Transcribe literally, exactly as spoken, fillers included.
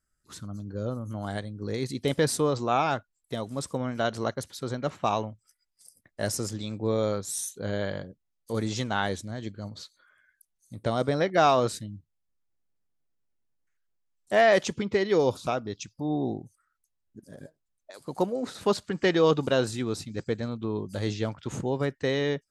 se eu não me engano, não era inglês. E tem pessoas lá, tem algumas comunidades lá que as pessoas ainda falam essas línguas é, originais, né, digamos. Então é bem legal, assim. É, é tipo interior, sabe? É tipo, é como se fosse pro interior do Brasil, assim, dependendo do- da região que tu for, vai ter